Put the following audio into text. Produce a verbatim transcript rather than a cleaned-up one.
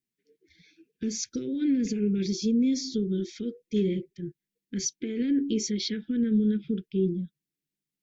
Es couen les albergínies sobre foc directe, es pelen i s'aixafen amb una forquilla.